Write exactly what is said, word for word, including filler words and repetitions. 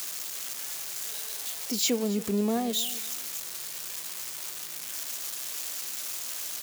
Ты чего не понимаешь?